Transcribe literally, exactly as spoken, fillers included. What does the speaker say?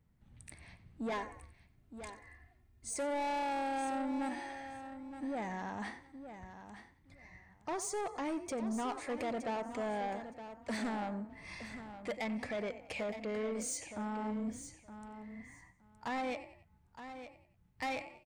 Yeah, yeah. So, um, yeah, yeah. Also, I did not forget about the, um, the end credit characters. Um, I, I, I.